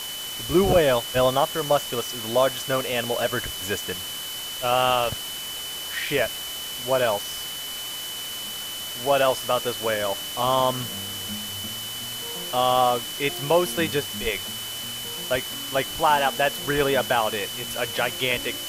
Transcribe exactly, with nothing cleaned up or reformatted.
The blue whale, Melanoptera musculus, is the largest known animal ever to exist. Uh, shit. What else? What else about this whale? Um, uh, it's mostly just big. Like, like flat out, that's really about it. It's a gigantic